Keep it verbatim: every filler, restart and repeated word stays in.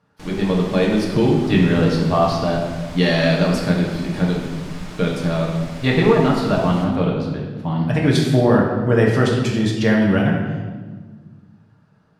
with him on the plane was cool. Didn't really surpass that. Yeah, that was kind of, it kind of burnt out. Yeah, people went nuts for that one. I thought it was a bit fine. I think it was four, where they first introduced Jeremy Renner.